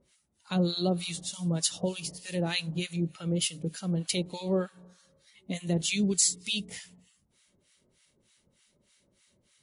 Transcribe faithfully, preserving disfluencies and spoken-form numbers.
I love you so much. Holy Spirit, I give you permission to come and take over, and that you would speak